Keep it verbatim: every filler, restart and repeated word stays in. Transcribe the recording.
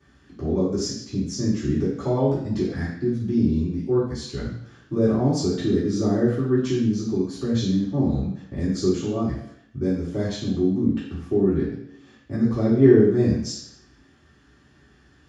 People of the sixteenth century that called into active being the orchestra led also to a desire for richer musical expression in home and social life than the fashionable lute afforded, and the clavier advanced.